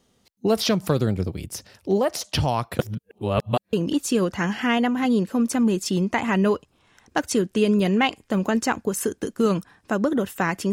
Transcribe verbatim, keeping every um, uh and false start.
Let's jump further into the weeds. Let's talk... Đỉnh Mỹ Triều tháng hai năm hai nghìn không trăm mười chín tại Hà Nội, Bắc Triều Tiên nhấn mạnh tầm quan trọng của sự tự cường và bước đột phá chính